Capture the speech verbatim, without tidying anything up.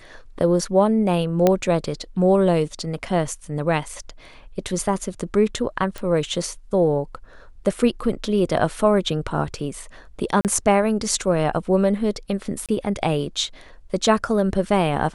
There was one name more dreaded, more loathed and accursed than the rest. It was that of the brutal and ferocious Thorg, the frequent leader of foraging parties, the unsparing destroyer of womanhood, infancy and age, the jackal and purveyor of